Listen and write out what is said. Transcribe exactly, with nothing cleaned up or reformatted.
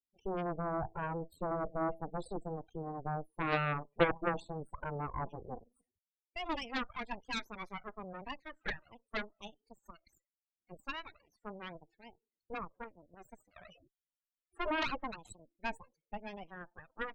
community and to the physicians in the community for recommendations on their urgent needs. Community health urgent care centers are open Monday through Friday from eight to six and Saturdays from nine to three. No appointment necessary. For more information, visit big randy health dot org.